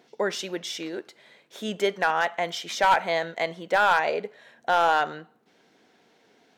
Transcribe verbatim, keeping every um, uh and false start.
or she would shoot. He did not, and she shot him, and he died. Um,